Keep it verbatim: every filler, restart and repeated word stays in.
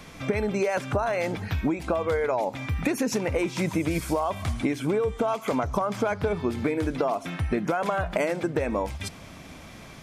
Pain in the ass client, we cover it all. This isn't H G T V fluff. It's real talk from a contractor who's been in the dust, the drama, and the demo.